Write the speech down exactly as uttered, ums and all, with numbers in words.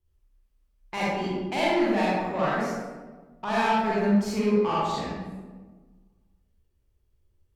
At the end of that course, I offer them two options.